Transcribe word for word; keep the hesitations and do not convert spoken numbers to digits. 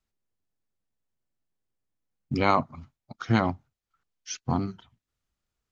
Ja, okay, spannend.